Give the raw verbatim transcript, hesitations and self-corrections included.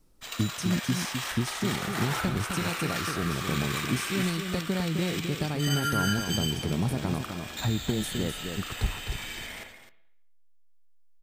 いちにちいっしゅうねんですね。多分しちがつがいっしゅうねんだと思うんですけど、いっしゅうねんいったくらいでいけたらいいなとは思ってたんですけど、まさかのハイペースでいくとは